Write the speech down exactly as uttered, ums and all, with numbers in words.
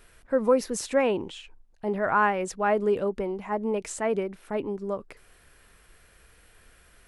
Her voice was strange, and her eyes, widely opened, had an excited, frightened look.